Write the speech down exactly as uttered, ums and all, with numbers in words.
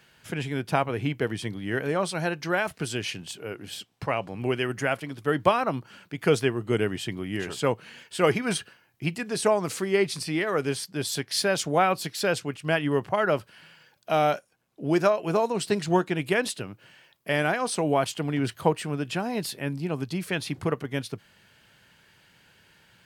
finishing at the top of the heap every single year. They also had a draft positions uh, problem where they were drafting at the very bottom because they were good every single year. Sure. So, so he was he did this all in the free agency era. This this success, wild success, which Matt you were a part of, uh, with all with all those things working against him. And I also watched him when he was coaching with the Giants, and you know the defense he put up against the